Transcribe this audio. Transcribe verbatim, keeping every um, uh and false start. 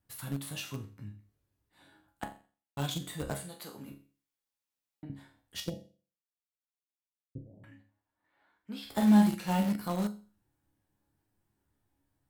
fand verschwunden. Als die Garagentür öffnete, um ihm zu nicht einmal die kleine graue